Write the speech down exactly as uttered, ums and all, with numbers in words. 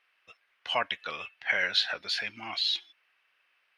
particle pairs have the same mass.